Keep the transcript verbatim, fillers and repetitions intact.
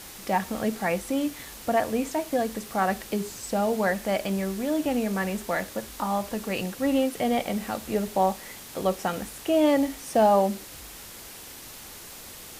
definitely pricey, but at least I feel like this product is so worth it, and you're really getting your money's worth with all of the great ingredients in it and how beautiful it looks on the skin. So